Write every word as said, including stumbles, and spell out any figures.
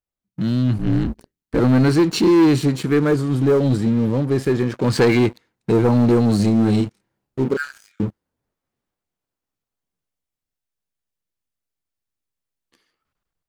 Uhum. Pelo menos a gente, a gente vê mais uns leãozinhos. Vamos ver se a gente consegue levar um leãozinho aí pro Brasil.